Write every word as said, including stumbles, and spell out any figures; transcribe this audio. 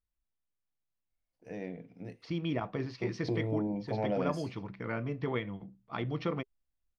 Eh, Sí, mira, pues es que se especula, mm, se ¿cómo lo especula ves? mucho porque realmente, bueno, hay mucho